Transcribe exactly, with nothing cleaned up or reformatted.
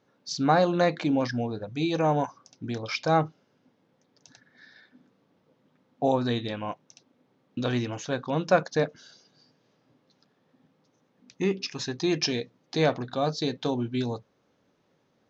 smile neki, možemo ovdje da biramo, bilo šta. Ovdje idemo da vidimo sve kontakte. I što se tiče te aplikacije, to bi bilo